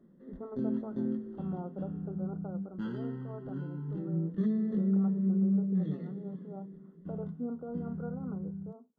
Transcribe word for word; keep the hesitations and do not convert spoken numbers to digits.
y son otras cosas, como ser asistente de mercado para un periódico, también estuve eh, como asistente de investigación en la universidad, pero siempre había un problema, y es que